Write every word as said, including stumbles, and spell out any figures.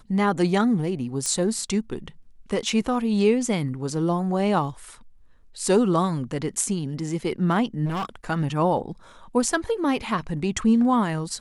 Now the young lady was so stupid that she thought a year's end was a long way off, so long that it seemed as if it might not come at all, or something might happen between whiles.